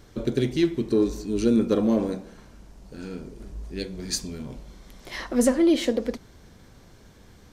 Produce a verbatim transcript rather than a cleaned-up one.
Петриківку, то вже не дарма ми якби існуємо. Взагалі щодо Петриківки.